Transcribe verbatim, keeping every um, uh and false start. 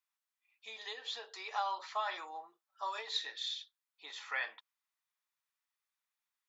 He lives at the Al Fayoum oasis, his friend.